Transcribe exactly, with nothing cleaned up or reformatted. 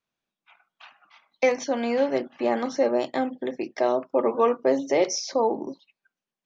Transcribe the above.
El sonido del piano se ve amplificado por golpes de "soul".